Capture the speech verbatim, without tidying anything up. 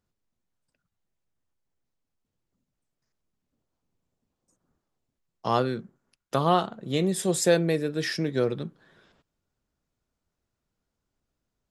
Abi daha yeni sosyal medyada şunu gördüm.